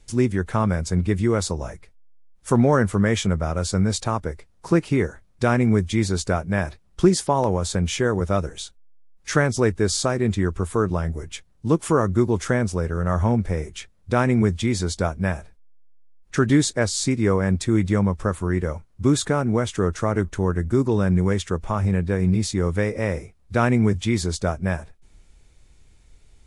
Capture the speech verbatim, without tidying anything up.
Leave your comments and give us a like. For more information about us and this topic, click here, dining with jesus dot net. Please follow us and share with others. Translate this site into your preferred language. Look for our Google Translator in our homepage, dining with jesus dot net. Traduce este sitio en tu idioma preferido. Busca nuestro traductor de Google en nuestra página de inicio va a dining with jesus dot net.